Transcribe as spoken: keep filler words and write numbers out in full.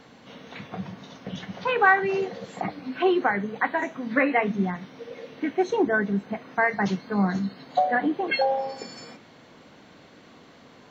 Hey, Barbie. Hey, Barbie, I've got a great idea. The fishing village was hit hard by the storm. Don't you think...